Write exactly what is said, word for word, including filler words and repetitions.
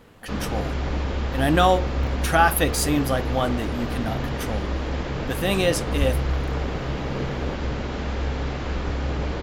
control. And I know traffic seems like one that you cannot control. The thing is, if